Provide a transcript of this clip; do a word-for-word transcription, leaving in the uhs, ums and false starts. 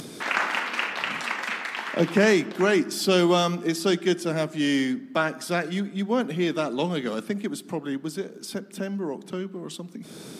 Okay, great. So um, it's so good to have you back. Zach, you, you weren't here that long ago. I think it was probably, was it September, October or something?